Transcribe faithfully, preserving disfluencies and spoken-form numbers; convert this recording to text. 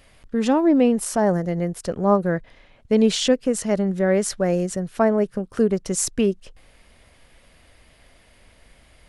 Brujon remained silent an instant longer. Then he shook his head in various ways and finally concluded to speak.